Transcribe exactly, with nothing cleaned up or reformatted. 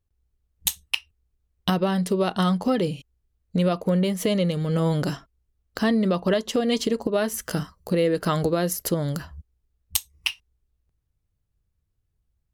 Abantu ba Ankole nibakunda enseenene munonga kandi nibakora kyona ekiri kubaasika kureebeka ngu baazitunga.